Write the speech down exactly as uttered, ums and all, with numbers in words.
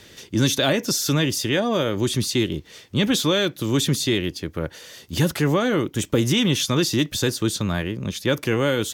И, значит, а это сценарий сериала, восемь серий. Мне присылают восемь серий, типа. Я открываю, то есть, по идее, мне сейчас надо сидеть писать свой сценарий. Значит, я открываю